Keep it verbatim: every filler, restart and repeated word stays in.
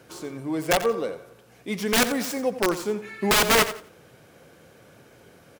person who has ever lived, each and every single person who ever